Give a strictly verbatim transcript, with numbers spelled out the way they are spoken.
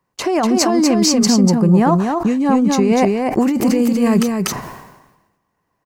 최영철님 신청곡은요, 윤형주의 우리들의 이야기.